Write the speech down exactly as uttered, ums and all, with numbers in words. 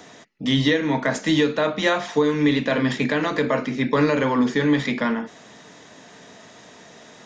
Guillermo Castillo Tapia fue un militar mexicano que participó en la Revolución mexicana.